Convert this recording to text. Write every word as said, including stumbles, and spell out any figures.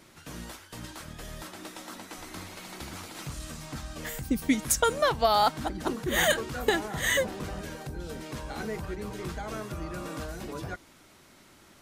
미쳤나봐. 남의 그림 그림 따라하면서 이러면은 원작